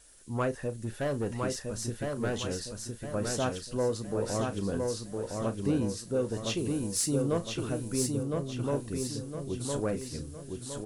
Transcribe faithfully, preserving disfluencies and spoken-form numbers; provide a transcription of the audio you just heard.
might have defended might his specific measures by such plausible arguments, but these, though the chief, seem not to have been the motives which swayed him.